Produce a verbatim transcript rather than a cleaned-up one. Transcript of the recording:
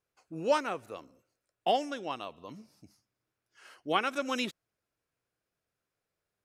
One of them, only one of them, one of them when he